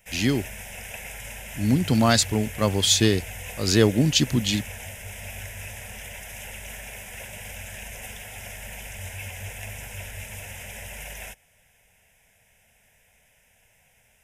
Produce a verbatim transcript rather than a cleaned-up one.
Gil, muito mais para você fazer algum tipo de